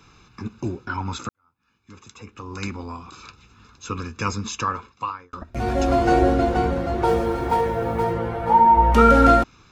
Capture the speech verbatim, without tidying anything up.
And, oh, I almost forgot. You have to take the label off so that it doesn't start a fire in the toaster.